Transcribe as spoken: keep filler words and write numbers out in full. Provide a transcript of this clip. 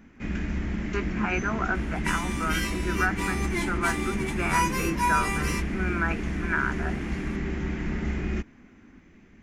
The title of the album is a reference to Leslie Van Beethoven's Moonlight Sonata.